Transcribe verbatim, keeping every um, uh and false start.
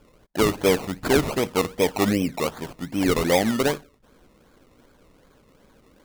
Questa efficacia portò comunque a sostituire l'ombre